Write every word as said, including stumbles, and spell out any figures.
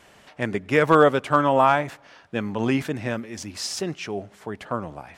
and the giver of eternal life, then belief in Him is essential for eternal life.